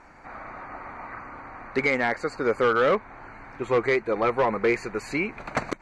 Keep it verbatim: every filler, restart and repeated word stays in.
To gain access to the third row, just locate the lever on the base of the seat.